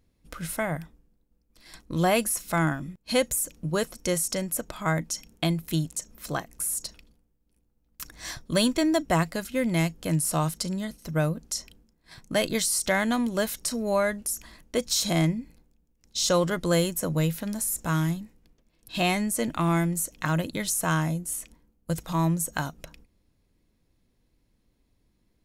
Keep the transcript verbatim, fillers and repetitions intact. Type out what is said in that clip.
Prefer. Legs firm, hips width distance apart, and feet flexed. Lengthen the back of your neck and soften your throat. Let your sternum lift towards the chin, shoulder blades away from the spine, hands and arms out at your sides with palms up.